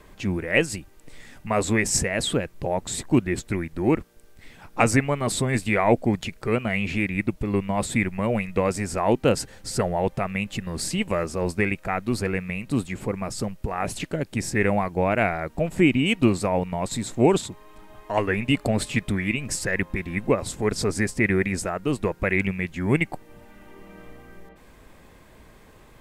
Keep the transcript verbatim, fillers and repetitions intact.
diurese, mas o excesso é tóxico, destruidor. As emanações de álcool de cana ingerido pelo nosso irmão em doses altas são altamente nocivas aos delicados elementos de formação plástica que serão agora conferidos ao nosso esforço, além de constituírem sério perigo às forças exteriorizadas do aparelho mediúnico.